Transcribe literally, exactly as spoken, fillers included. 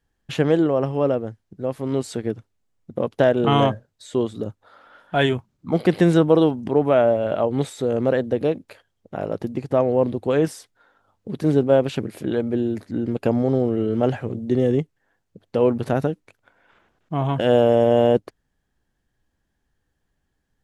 بشاميل ولا هو لبن، اللي هو في النص كده، اللي هو بتاع اه. ال- الصوص ده. ايوه. ممكن تنزل برضو بربع او نص مرقة دجاج، على تديك طعم برضو كويس. وتنزل بقى يا باشا بالفل... بالكمون والملح والدنيا دي، التوابل بتاعتك. اها. أه...